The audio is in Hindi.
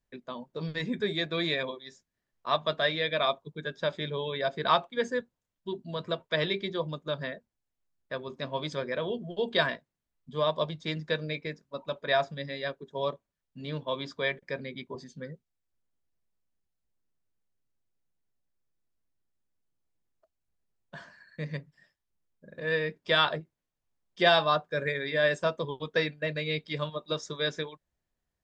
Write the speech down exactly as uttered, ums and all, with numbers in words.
खेलता हूँ। तो मेरी तो ये दो ही है हॉबीज। आप बताइए अगर आपको कुछ अच्छा फील हो, या फिर आपकी वैसे तो मतलब पहले की जो मतलब है क्या बोलते हैं हॉबीज वगैरह, वो वो क्या है जो आप अभी चेंज करने के मतलब प्रयास में है, या कुछ और न्यू हॉबीज को ऐड करने की कोशिश में है। ए, क्या क्या बात कर रहे हैं भैया, ऐसा तो होता ही नहीं, नहीं है कि हम मतलब सुबह से उठ